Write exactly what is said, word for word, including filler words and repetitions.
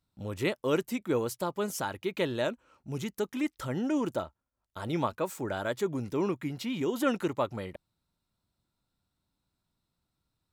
म्हजें अर्थीक वेवस्थापन सारकें केल्ल्यान म्हजी तकली थंड उरता आनी म्हाका फुडाराच्या गुंतवणुकींची येवजण करपाक मेळटा.